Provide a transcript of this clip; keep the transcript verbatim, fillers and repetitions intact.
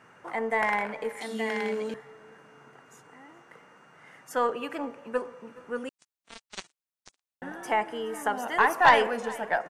And then if and you, then, so you can re release tacky substance. I thought by, it was just like a